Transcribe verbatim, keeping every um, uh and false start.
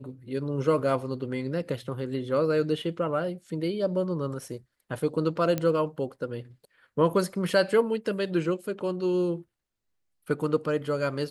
e eu não jogava no domingo, né? Questão religiosa, aí eu deixei pra lá e findei abandonando assim. Aí foi quando eu parei de jogar um pouco também. Uma coisa que me chateou muito também do jogo foi quando foi quando eu parei de jogar mesmo.